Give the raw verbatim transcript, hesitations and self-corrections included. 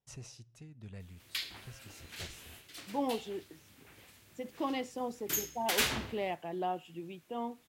Nécessité de la lutte. Qu'est-ce qui s'est passé? Bon, je... cette connaissance n'était pas aussi claire à l'âge de huit ans.